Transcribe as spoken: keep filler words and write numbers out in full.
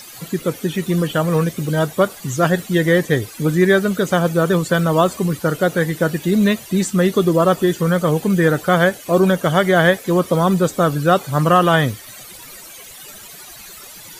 की तफ्तीशी टीम में शामिल होने की बुनियाद पर जाहिर किए गए थे। वजीर आजम के साहबजादे हुसैन नवाज को मुश्तरका तहकीकाती टीम ने तीस मई को दोबारा पेश होने का हुक्म दे रखा है और उन्हें कहा गया है कि वो तमाम दस्तावेजात हमरा लाएं।